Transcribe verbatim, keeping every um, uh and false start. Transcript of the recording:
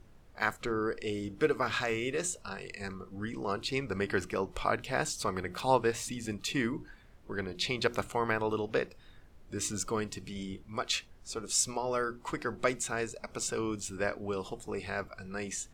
After a bit of a hiatus, I am relaunching the Makers Guild podcast, so I'm going to call this Season two. We're going to change up the format a little bit. This is going to be much sort of smaller, quicker, bite-sized episodes that will hopefully have a nice